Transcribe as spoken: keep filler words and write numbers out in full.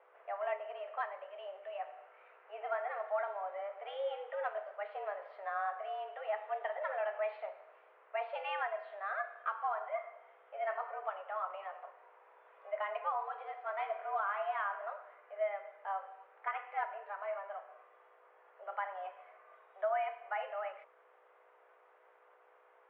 எவ்வளோ டிகிரி இருக்கோ அந்த டிகிரி இன்டூ எஃப். இது வந்து நம்ம போடும்போது த்ரீ இன்டூ நம்மளுக்கு கொஸ்டின் வந்துருச்சுன்னா த்ரீ இன்டூ எஃப்ன்றது நம்மளோட கொஸ்டின் கொஸ்டினே வந்துருச்சுன்னா அப்போ வந்து இதை நம்ம ப்ரூவ் பண்ணிட்டோம் அப்படின்னு அர்த்தம். இது கண்டிப்பாக ஹோமோஜினஸ் வந்தால் இது ப்ரூவ் ஆகவே ஆகணும். இது கரெக்டு அப்படின்ற மாதிரி வந்துடும். இப்போ பாருங்க, to F by to X